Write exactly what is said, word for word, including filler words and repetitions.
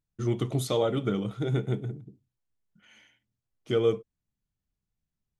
junta com o salário dela. Que ela